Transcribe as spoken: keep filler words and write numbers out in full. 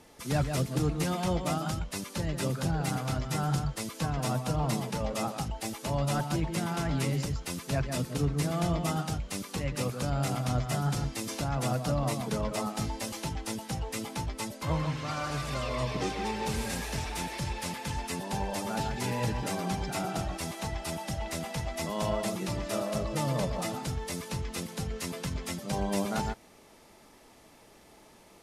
Jak potrudniowa, tego sama zna, cała cząstrowa. Ona piękna jest, jak potrudniowa, tego sama zna, cała cząstrowa. On bardzo dobry, ona śmierdząca, on jest zozowa.